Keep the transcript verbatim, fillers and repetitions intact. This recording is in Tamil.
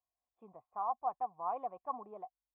இந்த சாப்பாட்டை வாயில வைக்க முடியல.